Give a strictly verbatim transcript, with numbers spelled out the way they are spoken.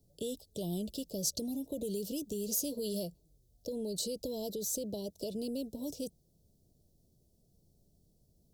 एक क्लाइंट के कस्टमरों को डिलीवरी देर से हुई है, तो मुझे तो आज उससे बात करने में बहुत ही